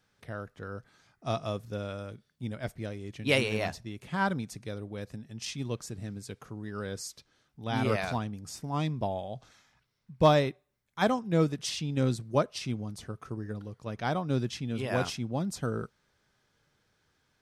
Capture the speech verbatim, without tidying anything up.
character uh, of the you know F B I agent yeah, yeah, yeah. went to the academy together with, and, and she looks at him as a careerist, ladder yeah. climbing slime ball. But I don't know that she knows what she wants her career to look like. I don't know that she knows yeah. what she wants her